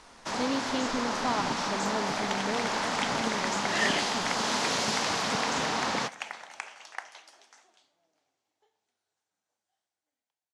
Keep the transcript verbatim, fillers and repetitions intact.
Then he came from afar, from home from the north,